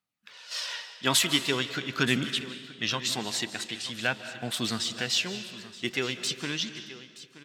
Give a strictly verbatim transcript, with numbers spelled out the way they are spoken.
Il y a ensuite des théories économiques. Les gens qui sont dans ces perspectives-là pensent aux incitations. Des théories psychologiques.